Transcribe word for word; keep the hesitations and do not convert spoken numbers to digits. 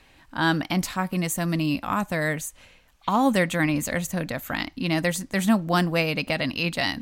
um, and talking to so many authors, all their journeys are so different. You know, there's there's no one way to get an agent.